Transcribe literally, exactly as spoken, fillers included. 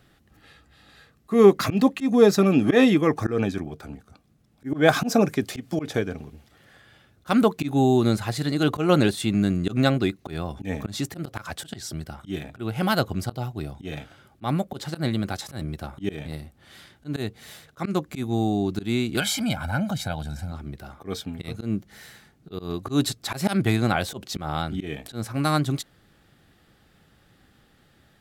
그 감독기구에서는 왜 이걸 걸러내지를 못합니까? 이거 왜 항상 그렇게 뒷북을 쳐야 되는 겁니까? 감독기구는 사실은 이걸 걸러낼 수 있는 역량도 있고요. 예. 그런 시스템도 다 갖춰져 있습니다. 예. 그리고 해마다 검사도 하고요. 예. 맘먹고 찾아내려면 다 찾아냅니다. 예. 예. 그런데 감독기구들이 열심히 안 한 것이라고 저는 생각합니다. 그렇습니다. 예. 그건 어, 그 자세한 배경은 알 수 없지만 예. 저는 상당한 정치